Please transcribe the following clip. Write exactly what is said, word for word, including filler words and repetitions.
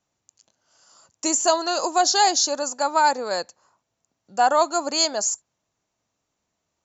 ты со мной уважающе разговаривает дорога время